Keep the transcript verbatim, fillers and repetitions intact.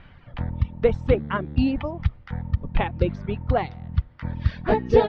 They say I'm evil, but Pat makes me glad.